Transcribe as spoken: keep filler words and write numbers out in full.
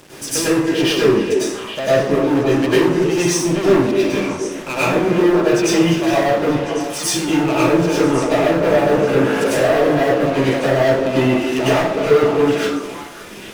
Selbstverständlich werden in den nötigsten Punkten Einwohner erzielt haben, sie in einzelnen Teilbereichen, vor allem haben die Jagdtechnik,